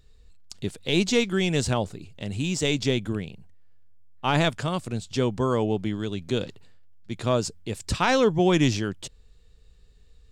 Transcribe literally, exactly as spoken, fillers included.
If A J Green is healthy and he's A J Green, I have confidence Joe Burrow will be really good. Because if Tyler Boyd is your t-